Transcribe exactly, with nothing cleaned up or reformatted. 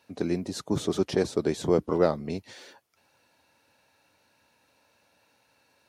dell'indiscusso successo dei suoi programmi